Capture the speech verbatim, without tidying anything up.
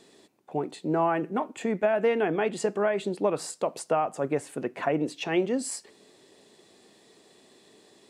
point nine, not too bad there, no major separations, a lot of stop starts I guess for the cadence changes.